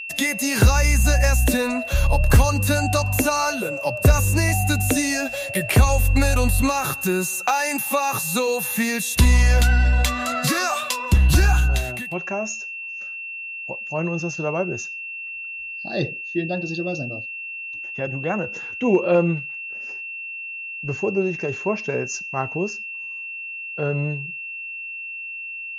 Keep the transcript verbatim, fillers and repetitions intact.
Geht die Reise erst hin, ob Content, ob Zahlen, ob das nächste Ziel. Gekauft mit uns macht es einfach so viel Stil. Yeah, yeah. Podcast. Freuen uns, dass du dabei bist. Hi, vielen Dank, dass ich dabei sein darf. Ja, du gerne. Du, ähm, bevor du dich gleich vorstellst, Markus, ähm,